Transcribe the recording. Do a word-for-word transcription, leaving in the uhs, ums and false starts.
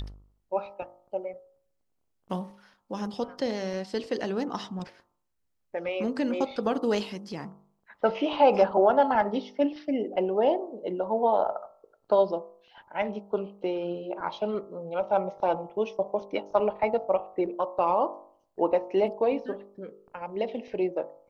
تحفة. تمام. اه، وهنحط آه، فلفل الوان احمر. تمام ممكن نحط ماشي. برضو واحد يعني. طب في حاجة، ه- هو أنا ما عنديش فلفل ألوان اللي هو طازة. عندي كنت عشان يعني مثلا ما استخدمتوش فخفت يحصل له حاجة، فرحت مقطعاه وغسلاه كويس ورحت عاملاه في الفريزر.